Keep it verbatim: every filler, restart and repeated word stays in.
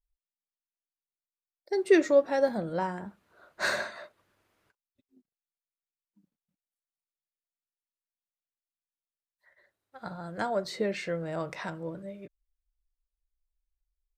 但据说拍的很烂。啊，那我确实没有看过那个。